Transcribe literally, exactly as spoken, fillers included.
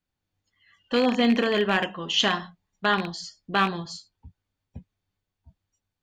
todos dentro del barco, ya. vamos, vamos.